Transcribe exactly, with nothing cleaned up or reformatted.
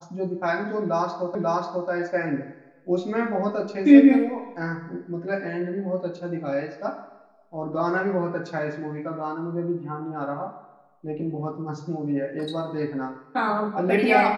जो दिखाया जो लास्ट होता है लास्ट होता है इसका एंड, उसमें बहुत अच्छे से वो मतलब एंड भी बहुत अच्छा दिखाया है इसका, और गाना भी बहुत अच्छा है इस मूवी का। गाना मुझे भी ध्यान नहीं आ रहा लेकिन बहुत मस्त मूवी है, एक बार देखना। हाँ, लेकिन